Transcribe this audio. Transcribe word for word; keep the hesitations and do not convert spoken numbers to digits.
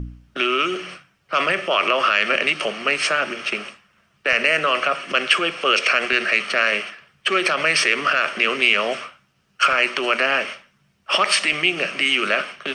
หรือทำให้ปอดเราหายไหมอันนี้ผมไม่ทราบจริงๆแต่แน่นอนครับมันช่วยเปิดทางเดินหายใจช่วยทำให้เสมหะเหนียวเหนียวคลายตัวได้ฮอตสติมมิ่งอ่ะดีอยู่แล้วคือ